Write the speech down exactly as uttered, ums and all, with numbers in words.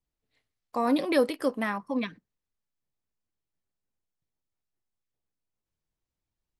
Có những điều tích cực nào không nhỉ?